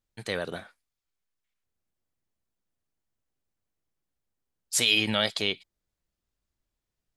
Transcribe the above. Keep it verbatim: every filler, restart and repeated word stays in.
De verdad. Sí, no es que